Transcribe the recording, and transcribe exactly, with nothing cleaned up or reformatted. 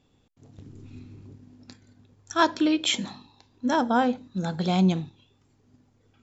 отлично давай заглянем